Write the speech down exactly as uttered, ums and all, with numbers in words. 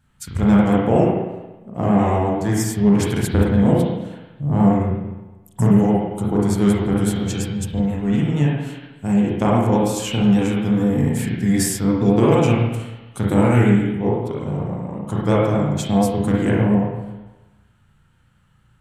цыпленый пол, длится всего лишь тридцать пять минут. У него какой-то звездный продюсер, честно не вспомню его имени. И там вот совершенно неожиданные фиты с Blood Orange, который вот когда-то начинал свою карьеру